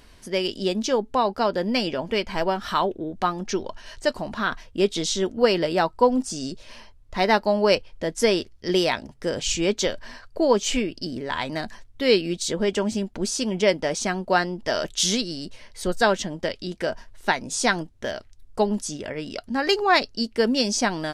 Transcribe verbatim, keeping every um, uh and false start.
这个研究报告的内容对台湾毫无帮助、哦、这恐怕也只是为了要攻击台大公卫的这两个学者过去以来呢对于指挥中心不信任的相关的质疑所造成的一个反向的攻击而已、哦、那另外一个面向呢